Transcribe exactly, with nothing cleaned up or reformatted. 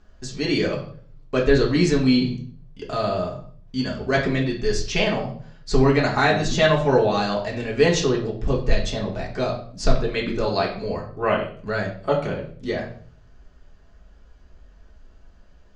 this video, but there's a reason we uh, you know, recommended this channel. So we're gonna hide this channel for a while, and then eventually we'll poke that channel back up. Something maybe they'll like more. Right. Right. Okay. Yeah.